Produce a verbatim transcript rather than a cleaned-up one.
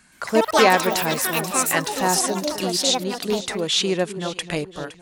Clip the advertisements and fasten each neatly to a sheet of notepaper.